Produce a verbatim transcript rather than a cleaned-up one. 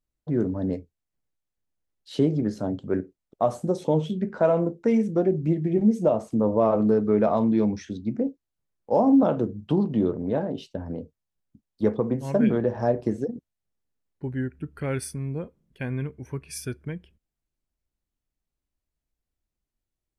diyorum hani şey gibi sanki böyle aslında sonsuz bir karanlıktayız. Böyle birbirimizle aslında varlığı böyle anlıyormuşuz gibi. O anlarda dur diyorum ya işte hani yapabilsem Abi böyle herkese. bu büyüklük karşısında kendini ufak hissetmek